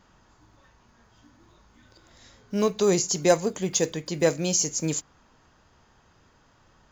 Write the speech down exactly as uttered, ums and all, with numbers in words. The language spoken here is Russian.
ну то есть тебя выключат у тебя в месяц не